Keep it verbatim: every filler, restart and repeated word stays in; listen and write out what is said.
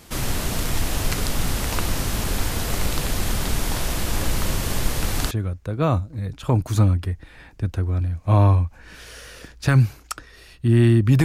갖다가 예, 처음 구상하게 됐다고 하네요. 아, 참 이 믿음